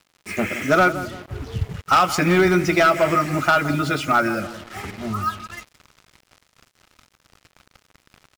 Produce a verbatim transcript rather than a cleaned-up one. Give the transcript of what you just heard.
जरा आपसे निवेदन है कि आप अपना मुखार बिंदु से सुना दे जरा।